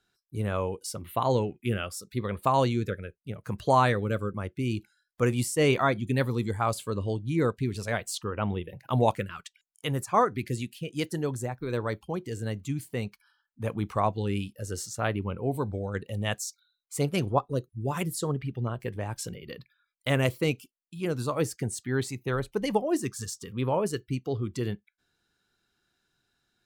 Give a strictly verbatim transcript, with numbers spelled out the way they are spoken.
you know, some follow, you know, some people are going to follow you. They're going to, you know, comply or whatever it might be. But if you say, all right, you can never leave your house for the whole year, people are just like, all right, screw it, I'm leaving. I'm walking out. And it's hard because you can't, you have to know exactly where their right point is. And I do think that we probably, as a society, went overboard. And that's same thing. What, like, why did so many people not get vaccinated? And I think, you know, there's always conspiracy theorists, but they've always existed. We've always had people who didn't